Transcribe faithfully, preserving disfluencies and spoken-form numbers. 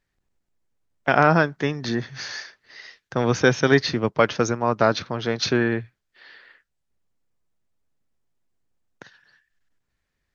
Ah, entendi. Então você é seletiva, pode fazer maldade com gente.